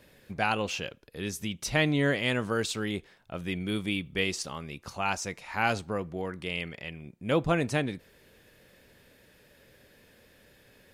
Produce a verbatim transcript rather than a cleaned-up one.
Battleship. It is the ten-year anniversary of the movie based on the classic Hasbro board game, and no pun intended,